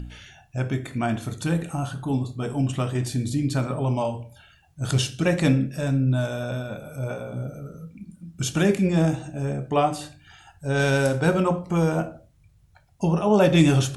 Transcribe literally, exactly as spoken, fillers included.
heb ik mijn vertrek aangekondigd bij Omslaghit. Sindsdien zijn er allemaal gesprekken en uh, uh, besprekingen uh, plaats. Uh, we hebben op, uh, over allerlei dingen gesproken.